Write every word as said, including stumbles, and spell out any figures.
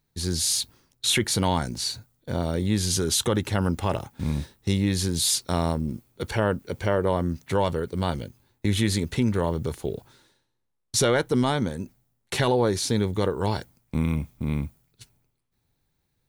uses Strixon irons, uh, uses a Scotty Cameron putter. Mm. He uses um, a, parad- a Paradigm driver at the moment. He was using a Ping driver before. So at the moment, Callaway seem to have got it right. Mm, mm.